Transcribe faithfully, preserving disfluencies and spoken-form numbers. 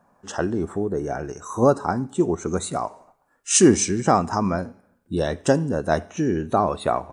陈立夫的眼里，和谈就是个笑话。事实上他们也真的在制造笑话。